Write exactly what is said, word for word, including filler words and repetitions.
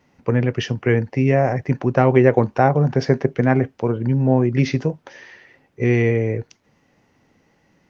ponerle prisión preventiva a este imputado que ya contaba con antecedentes penales por el mismo ilícito, eh,